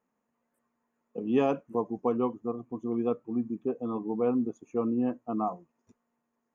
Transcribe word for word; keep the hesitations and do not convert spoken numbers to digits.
Aviat va ocupar llocs de responsabilitat política en el govern de Saxònia-Anhalt.